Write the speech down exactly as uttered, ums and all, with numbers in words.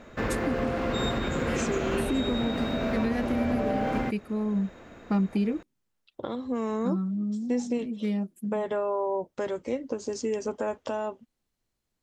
Sí, como que no ya tiene el típico vampiro. Ajá, Ah, sí, sí. ya. Pero, pero ¿qué? Entonces, si de eso trata,